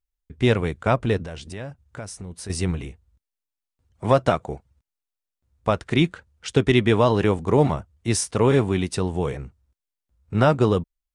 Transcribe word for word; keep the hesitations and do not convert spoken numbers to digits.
Первые капли дождя коснутся земли. В атаку! Под крик, что перебивал рев грома, из строя вылетел воин. Наголо